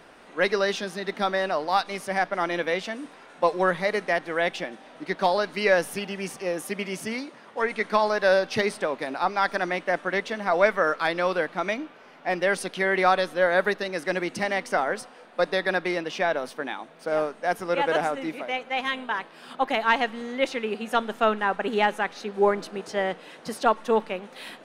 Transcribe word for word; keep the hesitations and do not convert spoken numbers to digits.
Regulations need to come in. A lot needs to happen on innovation, but we're headed that direction. You could call it via C D B, uh, C B D C, or you could call it a Chase token. I'm not going to make that prediction. However, I know they're coming, and their security audits, their everything is going to be ten X Rs, but they're going to be in the shadows for now. So yeah. that's a little yeah, bit of how the, DeFi. They, they hang back. Okay, I have literally, he's on the phone now, but he has actually warned me to, to stop talking.